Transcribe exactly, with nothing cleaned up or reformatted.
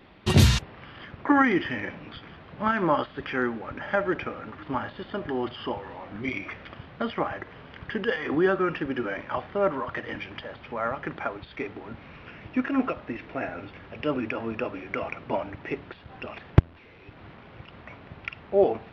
Greetings. I, Master Carry One, have returned with my assistant Lord Sauron, me. That's right. Today we are going to be doing our third rocket engine test for our rocket-powered skateboard. You can look up these plans at w w w dot bond pix dot k or